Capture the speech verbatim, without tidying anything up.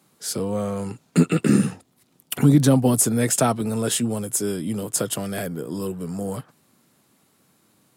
So um, we could jump on to the next topic unless you wanted to, you know, touch on that a little bit more.